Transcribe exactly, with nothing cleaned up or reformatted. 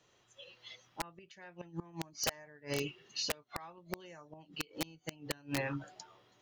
I'll be traveling home on Saturday, so probably I won't get anything done then.